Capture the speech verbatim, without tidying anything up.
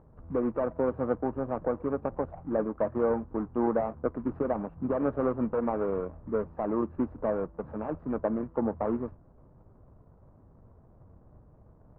dedicar todos esos recursos a cualquier otra cosa, la educación, cultura, lo que quisiéramos. Ya no solo es un tema de, de salud física de personal, sino también como países.